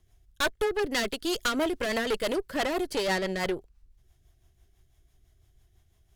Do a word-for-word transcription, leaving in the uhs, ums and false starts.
October నాటికి అమలు ప్రణాళికను ఖరారు చేయాలన్నారు.